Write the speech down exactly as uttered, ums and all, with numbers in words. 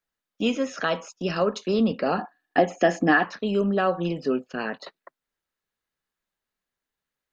Dieses reizt die Haut weniger als das Natriumlaurylsulfat.